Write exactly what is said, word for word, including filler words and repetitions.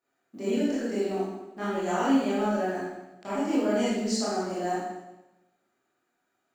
தெய்வத்துக்கு தெரியும் நாங்கள் யாரையும் ஏமாத்துறேன்னு. படத்தை உடனே ரிலீஸ் பண்ண முடியல.